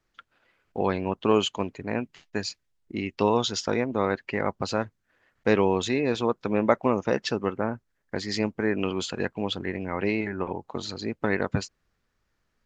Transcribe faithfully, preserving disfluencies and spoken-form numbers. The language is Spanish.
o en otros continentes y todo se está viendo a ver qué va a pasar. Pero sí, eso también va con las fechas, ¿verdad? Casi siempre nos gustaría como salir en abril o cosas así para ir a festejar.